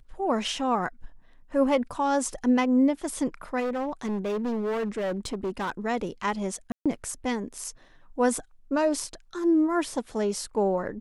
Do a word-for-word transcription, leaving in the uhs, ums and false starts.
Poor Sharp, who had caused a magnificent cradle and baby wardrobe to be got ready at his own expense, was most unmercifully scored.